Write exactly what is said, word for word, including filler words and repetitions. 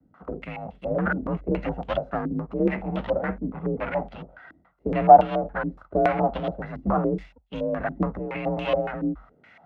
que una justicia supuesta no tiene como correcto y incorrecto. Sin embargo, pues cada uno toma sus decisiones y la gente no